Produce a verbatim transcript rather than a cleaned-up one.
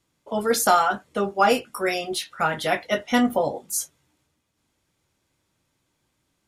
oversaw the White Grange project at Penfolds.